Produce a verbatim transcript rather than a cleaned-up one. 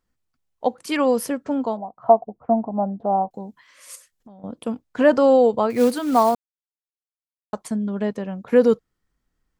억지로 슬픈 거 막 하고 그런 거 먼저 하고 어 좀 그래도 막 요즘 나오는 같은 노래들은 그래도